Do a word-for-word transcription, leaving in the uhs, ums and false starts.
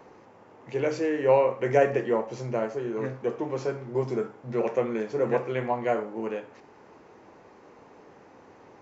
okay let's say you all the guy dead your person die so your your two person go to the bottom lane so the bottom lane one guy will go there